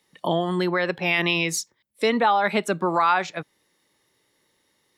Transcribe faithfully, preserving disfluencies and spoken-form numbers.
only wear the panties. Finn Balor hits a barrage of